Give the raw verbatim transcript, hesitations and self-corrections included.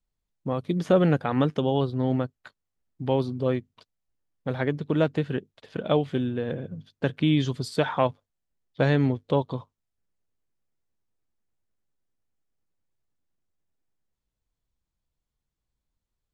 ما اكيد بسبب انك عمال تبوظ نومك، تبوظ الدايت. الحاجات دي كلها بتفرق بتفرق قوي في ال- في التركيز وفي الصحة، فاهم، والطاقة.